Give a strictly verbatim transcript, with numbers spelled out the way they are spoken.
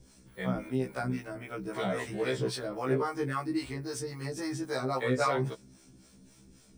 En, mí es tan dinámico el tema claro, de dirigentes. O sea, vos le mantenés a un dirigente seis meses y se te da la vuelta. Exacto.